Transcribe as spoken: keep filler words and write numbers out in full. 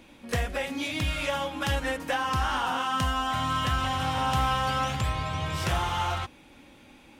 Тебе ні, а в мене так.